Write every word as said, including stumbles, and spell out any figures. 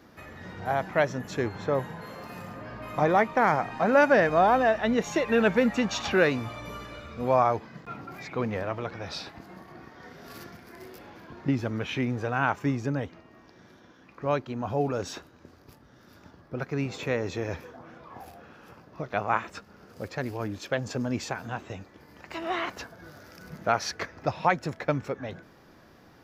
uh, present too. So I like that. I love it, man. And you're sitting in a vintage train. Wow. Let's go in here and have a look at this. These are machines and a half, these, aren't they? Crikey, my holders. But look at these chairs here. Look at that. I tell you what, you'd spend some money sat in that thing. Look at that. That's the height of comfort, mate.